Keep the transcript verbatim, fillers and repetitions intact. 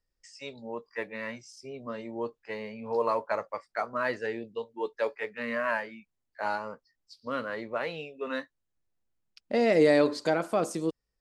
cima, o outro quer ganhar em cima, e o outro quer enrolar o cara para ficar mais, aí o dono do hotel quer ganhar, aí, a... mano, aí vai indo, né? É, e aí os caras falam, se você